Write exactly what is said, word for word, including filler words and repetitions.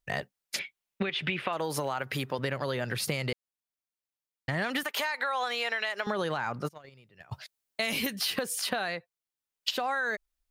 it, which befuddles a lot of people. They don't really understand it. And I'm just a cat girl on the internet, and I'm really loud. That's all you need to know. And it's just, uh, Char